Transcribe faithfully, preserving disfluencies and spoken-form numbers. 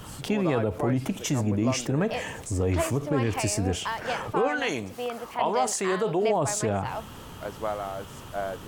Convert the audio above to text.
fikir ya da politik çizgi değiştirmek zayıflık belirtisidir. Örneğin Avrasya ya da Doğu Asya